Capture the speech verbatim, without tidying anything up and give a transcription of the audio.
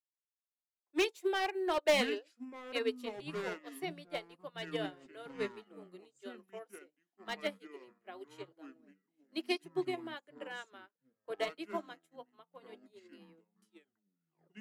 Mich mar Nobel e weche ndiko osemi jandiko ma ja Norway miluongo ni Jon Fosse ma jahigni prauchiel gang'wen nikech buge mag drama kod ndiko machuok makonyo ji ng'eyo